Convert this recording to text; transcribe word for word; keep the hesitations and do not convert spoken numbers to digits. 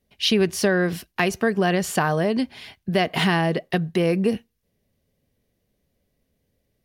She would serve iceberg lettuce salad that had a big